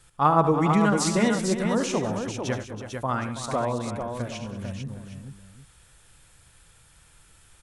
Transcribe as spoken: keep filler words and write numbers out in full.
Ah, but we do not stand for the commercial life, objected fine, scholarly, and professional men.